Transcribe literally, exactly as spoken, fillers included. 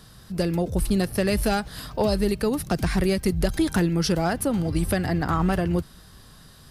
الموقوفين الثلاثة، وذلك وفق التحريات الدقيقة المجراة، مضيفا أن أعمار المت